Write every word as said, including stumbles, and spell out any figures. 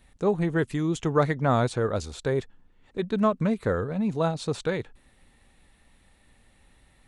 Though he refused to recognize her as a state, it did not make her any less a state.